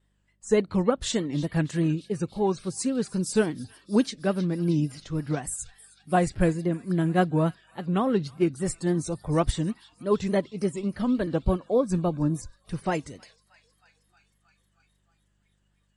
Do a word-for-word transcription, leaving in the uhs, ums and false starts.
said corruption in the country is a cause for serious concern, which government needs to address. Vice President Mnangagwa acknowledged the existence of corruption, noting that it is incumbent upon all Zimbabweans to fight it.